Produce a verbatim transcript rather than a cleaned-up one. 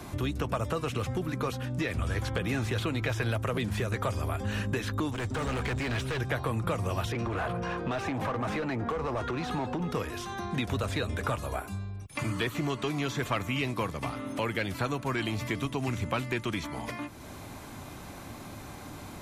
Gratuito para todos los públicos, lleno de experiencias únicas en la provincia de Córdoba. Descubre todo lo que tienes cerca con Córdoba Singular. Más información en córdoba turismo punto es. Diputación de Córdoba. Décimo Otoño Sefardí en Córdoba, organizado por el Instituto Municipal de Turismo.